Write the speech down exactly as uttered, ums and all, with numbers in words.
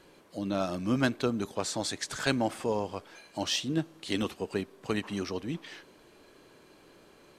On a un momentum de croissance extrêmement fort en Chine, qui est notre premier pays aujourd'hui.